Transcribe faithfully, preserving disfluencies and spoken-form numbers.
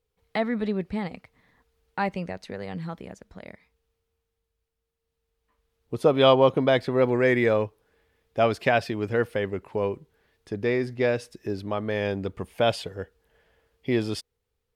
everybody would panic. I think that's really unhealthy as a player. What's up, y'all? Welcome back to Rebel Radio. That was Cassie with her favorite quote. Today's guest is my man, the professor. He is a